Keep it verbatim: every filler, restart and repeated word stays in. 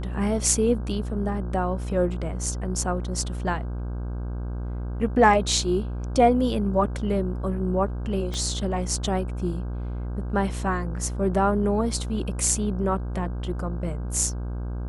I have saved thee from that thou fearedest and soughtest to fly. Replied she, Tell me in what limb or in what place shall I strike thee with my fangs, for thou knowest we exceed not that recompense.